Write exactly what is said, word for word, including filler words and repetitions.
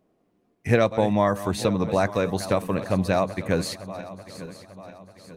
hit up Omar for some of the Black Label stuff when it comes out, because